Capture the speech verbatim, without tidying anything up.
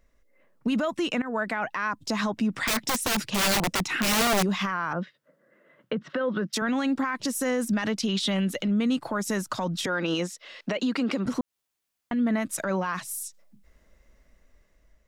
We built the Inner Workout app to help you practice self-care with the time you have. It's filled with journaling practices, meditations, and mini courses called Journeys that you can complete in ten minutes or less.